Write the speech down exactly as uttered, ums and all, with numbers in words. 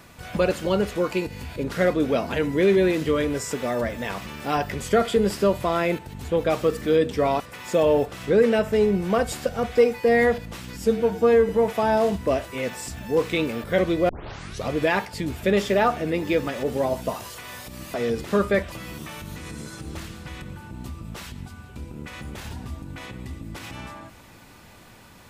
but it's one that's working incredibly well. I'm really, really enjoying this cigar right now. Uh, construction is still fine, smoke output's good, draw. So really nothing much to update there. Simple flavor profile, but it's working incredibly well. So I'll be back to finish it out and then give my overall thoughts. It is perfect.